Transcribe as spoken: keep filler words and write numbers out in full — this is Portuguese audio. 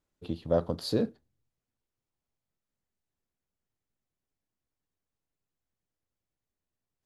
que que vai acontecer?